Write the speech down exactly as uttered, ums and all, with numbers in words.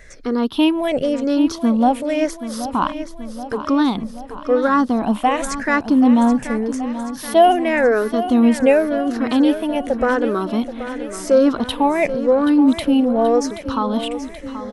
And I came one evening to the loveliest spot, a glen, or rather a vast crack in the mountains, so narrow that there was no room for anything at the bottom of it, save a torrent roaring between walls of polished